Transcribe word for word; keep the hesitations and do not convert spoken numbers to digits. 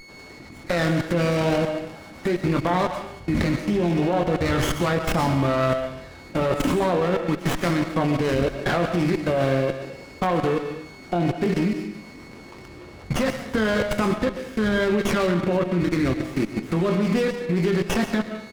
And uh, taking about, you can see on the water there's quite some uh, uh, flour which is coming from the healthy uh, powder on the pigeons. Just uh, some tips uh, which are important at the beginning of the season. So what we did, we did a checkup